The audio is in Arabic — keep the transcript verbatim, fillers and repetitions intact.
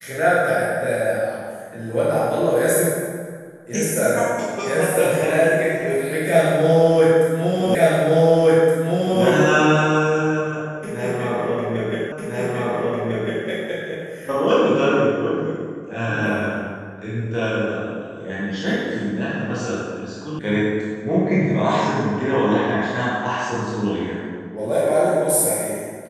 الخناقه بتاعت آه، الواد عبد الله وياسر. يسا يسا الخناقه دي كانت مضحكه موت موت موت موت. يا نهار ابيض، يا نهار ابيض. طب قول لي، طيب قول لي، آه انت يعني شايف انها مثلا السكول كانت ممكن تبقى احسن من كده، ولا احنا عشناها باحسن صورة ليها؟ والله يا معلم بص يعني